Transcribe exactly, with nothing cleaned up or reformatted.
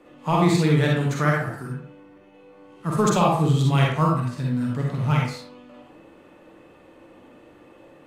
Obviously, we had no track record. Our first office was my apartment in Brooklyn Heights.